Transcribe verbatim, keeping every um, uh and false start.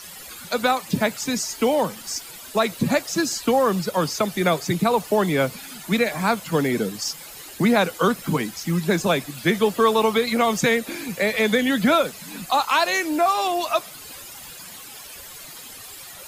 about Texas storms. Like, Texas storms are something else. In California, we didn't have tornadoes. We had earthquakes. You would just, like, jiggle for a little bit, you know what I'm saying? And, and then you're good. Uh, I didn't know... A-